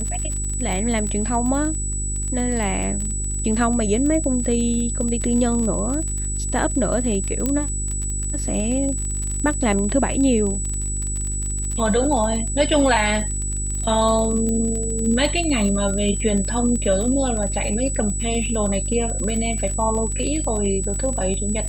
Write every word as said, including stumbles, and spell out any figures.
mấy cái là em làm truyền thông á, nên là truyền thông mà dính mấy công ty công ty tư nhân nữa, startup nữa thì kiểu nó nó sẽ bắt làm thứ bảy nhiều. Ờ đúng rồi, nói chung là ờ, mấy cái ngành mà về truyền thông kiểu giống như là chạy mấy campaign đồ này kia bên em phải follow kỹ rồi rồi thứ bảy chủ nhật